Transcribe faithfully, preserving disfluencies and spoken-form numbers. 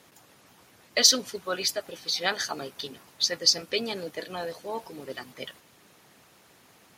Es un futbolista profesional jamaiquino, se desempeña en el terreno de juego como delantero.